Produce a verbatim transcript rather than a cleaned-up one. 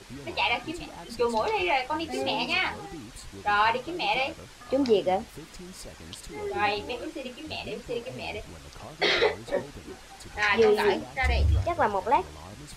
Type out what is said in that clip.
Nó chạy ra kiếm mẹ. Chuột mũi đi rồi, con đi kiếm mẹ nha. Rồi đi kiếm mẹ đi. Trúng việc rồi. Rồi bé Uxi đi kiếm mẹ đi, Uxi đi kiếm mẹ đi. Rồi con gọi ra đi. Chắc là một lát.